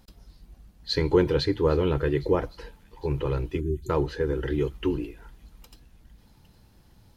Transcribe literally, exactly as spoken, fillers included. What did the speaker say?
Se encuentra situado en la calle Quart, junto al antiguo cauce del río Túria.